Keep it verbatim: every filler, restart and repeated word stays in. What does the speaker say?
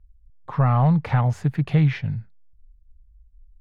Crown calcification.